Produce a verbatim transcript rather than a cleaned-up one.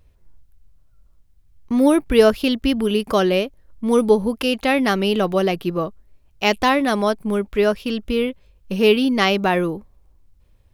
মোৰ প্ৰিয় শিল্পী বুলি ক'লে মোৰ বহুকেইটাৰ নামেই ল'ব লাগিব, এটাৰ নামত মোৰ প্ৰিয় শিল্পীৰ হেৰি নাই বাৰু